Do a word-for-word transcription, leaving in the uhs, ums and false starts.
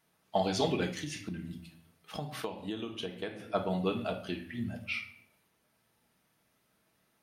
En raison de la crise économique, Frankford Yellow Jackets abandonne après huit matchs.